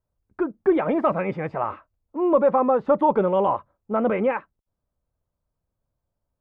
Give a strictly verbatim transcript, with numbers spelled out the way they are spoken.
搿搿杨医生啥人寻得去啦？没办法嘛，小周搿能了咯，哪能办呢？